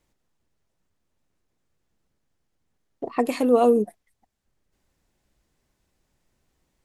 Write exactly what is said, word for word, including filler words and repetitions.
حاجة حلوة قوي.